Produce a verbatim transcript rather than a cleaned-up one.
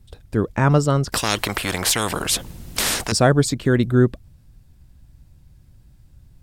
through Amazon's cloud computing servers. The cybersecurity group